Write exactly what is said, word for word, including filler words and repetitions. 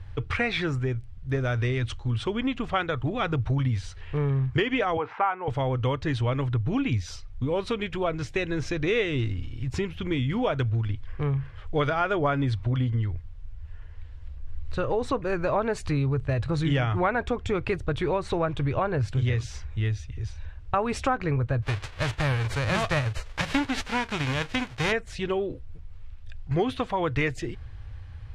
the pressures that, that are there at school. So we need to find out who are the bullies. Mm. Maybe our son or our daughter is one of the bullies. We also need to understand and say, hey, it seems to me you are the bully. Mm. Or the other one is bullying you. So also uh, the honesty with that, because you yeah. want to talk to your kids, but you also want to be honest with yes, them. Yes, yes, yes. Are we struggling with that bit as parents, uh, as no, dads? I think we're struggling. I think dads, you know, most of our dads,